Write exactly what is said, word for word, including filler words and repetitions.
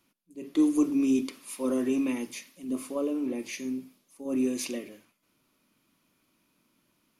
The two would meet for a rematch in the following election four years later.